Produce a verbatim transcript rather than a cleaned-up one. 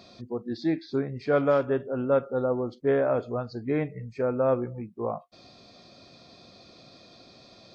forty-six. So inshallah that Allah Ta'ala will spare us once again. Inshallah we make dua.